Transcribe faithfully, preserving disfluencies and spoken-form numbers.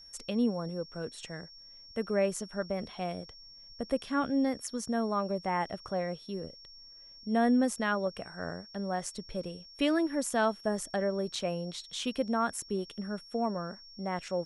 anyone who approached her, the grace of her bent head, but the countenance was no longer that of Clara Hewitt. None must now look at her, unless to pity. Feeling herself thus utterly changed, she could not speak in her former natural